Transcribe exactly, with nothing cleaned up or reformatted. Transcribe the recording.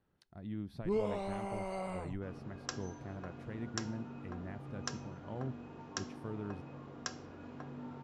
Uh, you cite one example, the U S Mexico Canada trade agreement, a NAFTA two point oh, which furthers